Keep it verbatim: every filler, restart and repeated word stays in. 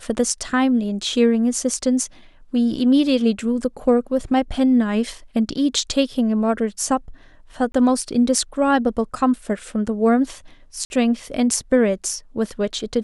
for this timely and cheering assistance, we immediately drew the cork with my penknife, and each taking a moderate sup, felt the most indescribable comfort from the warmth, strength, and spirits with which it did